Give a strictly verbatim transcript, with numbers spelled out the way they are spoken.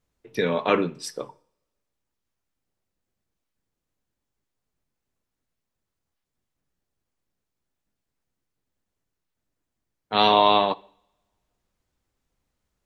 っていうのはあるんですか？ああ